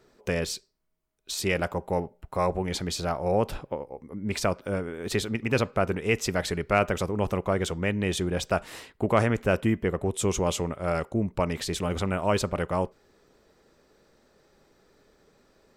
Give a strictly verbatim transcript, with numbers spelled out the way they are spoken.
tees siellä koko kaupungissa, missä sä oot, miksi sä oot, siis miten sä oot päätynyt etsiväksi ylipäätään, kun sä oot unohtanut kaiken sun menneisyydestä, kuka hemmittää tyyppi, joka kutsuu sua sun kumppaniksi, sulla on sellainen aisapari, joka auttaa